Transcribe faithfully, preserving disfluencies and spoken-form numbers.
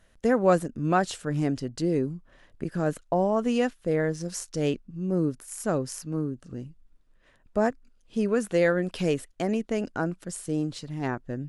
There wasn't much for him to do, because all the affairs of state moved so smoothly. But he was there in case anything unforeseen should happen,